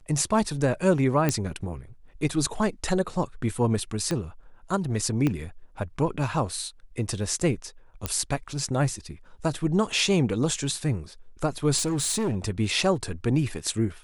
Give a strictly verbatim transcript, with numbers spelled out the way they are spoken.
In spite of their early rising that morning, it was quite ten o'clock before Miss Priscilla and Miss Amelia had brought the house into the state of speckless nicety that would not shame the lustrous things that were so soon to be sheltered beneath its roof.